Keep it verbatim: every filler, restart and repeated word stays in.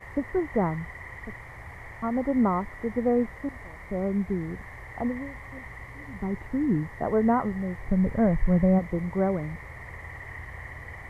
This was done. The Mohammedan mosque is a very simple affair indeed, and the roof was shaded by trees that were not removed from the earth where they had been growing.